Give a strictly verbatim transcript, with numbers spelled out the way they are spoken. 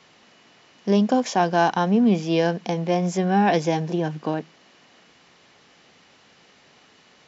Lengkok Saga Army Museum and Bethesda Assembly of God